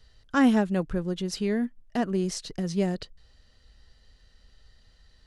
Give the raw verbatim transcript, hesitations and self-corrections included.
I have no privileges here, at least as yet.